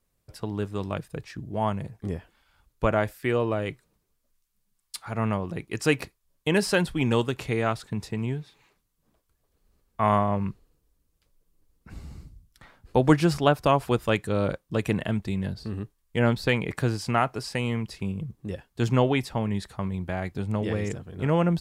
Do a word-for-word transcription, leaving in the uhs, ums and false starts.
to live the life that you wanted. Yeah. But I feel like, I don't know, like, it's like, in a sense, we know the chaos continues. Um, but we're just left off with like a, like an emptiness. Mm-hmm. You know what I'm saying? Because it's not the same team. Yeah. There's no way Tony's coming back. There's no yeah, way. You know what I'm